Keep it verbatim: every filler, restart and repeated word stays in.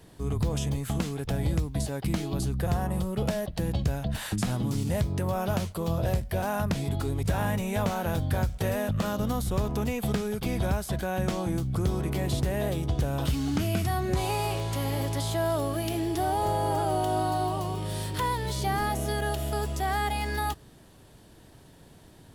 少しに触れた指先わずかに震えてた。寒いねって笑う声がミルクみたいに柔らかくて、窓の外に降る雪が世界をゆっくり消していった。君が見てたショーウィンドウ、反射する二人